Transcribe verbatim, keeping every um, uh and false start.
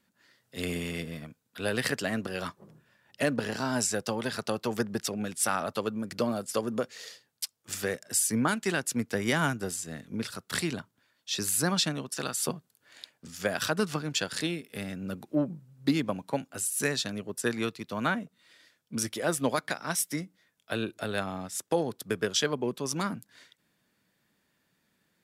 ללכת לאין ברירה. אין ברירה, אז אתה הולך, אתה, אתה עובד בצור מלצר, אתה עובד במקדונלדס, אתה עובד ב... וסימנתי לעצמי את היעד הזה, מלכתחילה, שזה מה שאני רוצה לעשות. ואחד הדברים שהכי נגעו בי במקום הזה, שאני רוצה להיות עיתונאי, זה כי אז נורא כעסתי על, על הספורט בבאר שבע באותו זמן.